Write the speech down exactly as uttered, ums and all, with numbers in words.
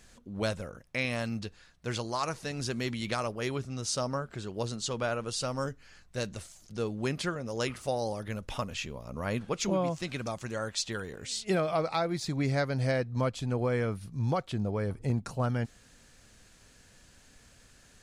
weather. And there's a lot of things that maybe you got away with in the summer because it wasn't so bad of a summer that the the winter and the late fall are going to punish you on, right? What should well, we be thinking about for our exteriors? You know, obviously we haven't had much in the way of much in the way of inclement